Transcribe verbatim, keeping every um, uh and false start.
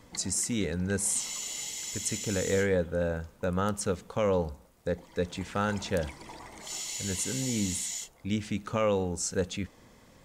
to see in this particular area the, the amounts of coral that, that you find here. And it's in these leafy corals that you